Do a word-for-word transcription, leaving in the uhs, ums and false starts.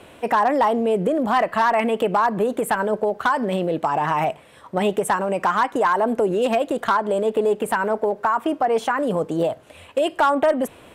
के कारण लाइन में दिन भर खड़ा रहने के बाद भी किसानों को खाद नहीं मिल पा रहा है। वहीं किसानों ने कहा कि आलम तो ये है कि खाद लेने के लिए किसानों को काफी परेशानी होती है। एक काउंटर